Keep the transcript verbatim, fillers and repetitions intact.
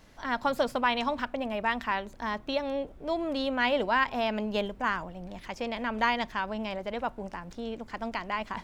ความสะดวกสบายในห้องพักเป็นยังไงบ้างคะเตียงนุ่มดีไหมหรือว่าแอร์มันเย็นหรือเปล่าอะไรอย่างเงี้ยค่ะช่วยแนะนำได้นะคะว่ายังไงเราจะได้ปรับปรุงตามที่ลูกค้าต้องการได้ค่ะ